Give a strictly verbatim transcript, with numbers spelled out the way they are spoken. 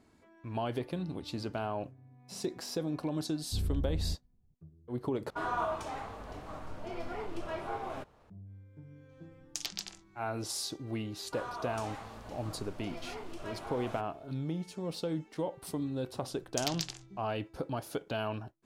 Myviken, which is about six, seven kilometers from base. We call it as we stepped down onto the beach. It was probably about a meter or so drop from the tussock down. I put my foot down